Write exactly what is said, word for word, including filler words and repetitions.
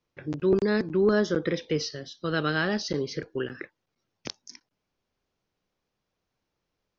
D'una, dues o tres peces, o de vegades semicircular.